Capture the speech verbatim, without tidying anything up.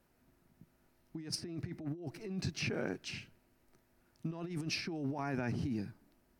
We are seeing people walk into church not even sure why they're here.